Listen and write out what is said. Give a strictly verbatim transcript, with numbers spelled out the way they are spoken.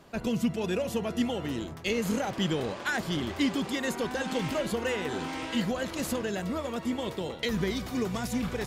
Con su poderoso batimóvil. Es rápido, ágil y tú tienes total control sobre él. Igual que sobre la nueva Batimoto, el vehículo más impresionante